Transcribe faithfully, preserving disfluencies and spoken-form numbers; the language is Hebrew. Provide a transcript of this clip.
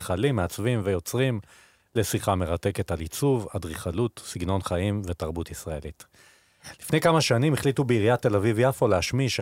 אדריכלים, מעצבים ויוצרים לשיחה מרתקת על עיצוב, אדריכלות, סגנון חיים ותרבות ישראלית. לפני כמה שנים החליטו בעיריית תל אביב יפו להשמיש